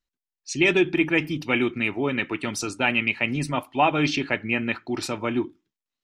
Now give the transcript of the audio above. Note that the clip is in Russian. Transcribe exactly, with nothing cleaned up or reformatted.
Следует прекратить валютные войны путем создания механизмов плавающих обменных курсов валют.